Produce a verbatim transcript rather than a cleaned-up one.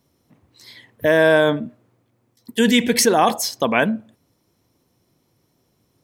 تو دي بيكسل ارت طبعا